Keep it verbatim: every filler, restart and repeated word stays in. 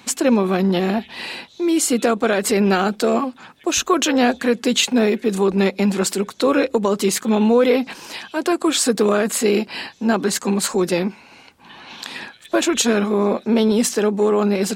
стримування місій та операцій НАТО, пошкодження критичної підводної інфраструктури у Балтійському морі, а також ситуації на Близькому Сході. В першу чергу міністр оборони Ізраїлю